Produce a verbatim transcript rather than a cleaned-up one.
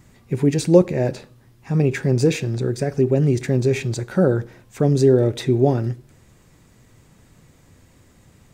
If we just look at how many transitions, or exactly when these transitions occur from zero to one,